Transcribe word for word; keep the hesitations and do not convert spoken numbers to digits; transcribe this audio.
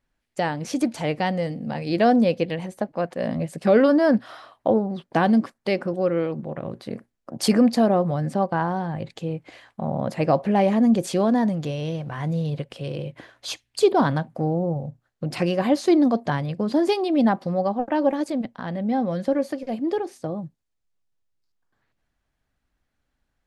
장 시집 잘 가는 막 이런 얘기를 했었거든. 그래서 결론은 어 나는 그때 그거를 뭐라 그러지? 지금처럼 원서가 이렇게 어 자기가 어플라이 하는 게 지원하는 게 많이 이렇게 쉽지도 않았고 자기가 할 수 있는 것도 아니고 선생님이나 부모가 허락을 하지 않으면 원서를 쓰기가 힘들었어.